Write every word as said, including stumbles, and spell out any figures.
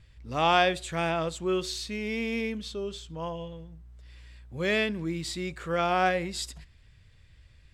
Life's trials will seem so small when we see Christ